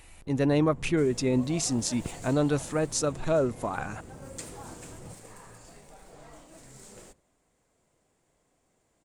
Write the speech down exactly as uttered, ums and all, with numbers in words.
in the name of purity and decency and under threats of hellfire.